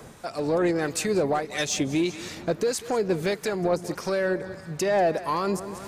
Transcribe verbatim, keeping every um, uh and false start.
alerting them to the white S U V. At this point, the victim was declared dead on